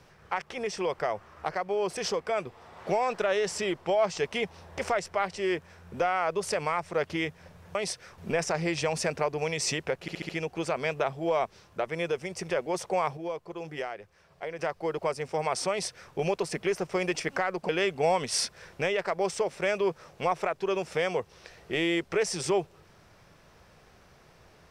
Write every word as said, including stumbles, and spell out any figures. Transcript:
aqui nesse local. Acabou se chocando contra esse poste aqui, que faz parte da, do semáforo aqui nessa região central do município, aqui, aqui no cruzamento da rua da Avenida vinte e cinco de agosto com a rua Corumbiária. Ainda de acordo com as informações, o motociclista foi identificado como Lei Gomes, né, e acabou sofrendo uma fratura no fêmur e precisou